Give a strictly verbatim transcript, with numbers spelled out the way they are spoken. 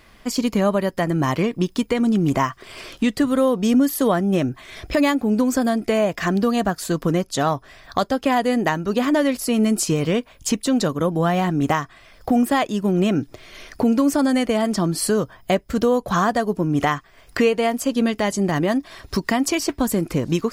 사실이 되어버렸다는 말을 믿기 때문입니다. 유튜브로 미무스원님, 평양 공동선언 때 감동의 박수 보냈죠. 어떻게 하든 남북이 하나 될 수 있는 지혜를 집중적으로 모아야 합니다. 공사이공님, 공동선언에 대한 점수 F도 과하다고 봅니다. 그에 대한 책임을 따진다면 북한 칠십 퍼센트, 미국